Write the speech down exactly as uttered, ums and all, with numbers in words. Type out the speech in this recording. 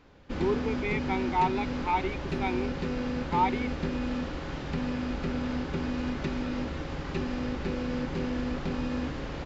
पूर्व में बंगालक खाड़ीक संग खाड़ी